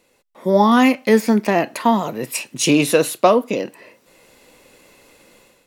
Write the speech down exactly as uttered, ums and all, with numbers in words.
Why isn't that taught? It's Jesus spoke it.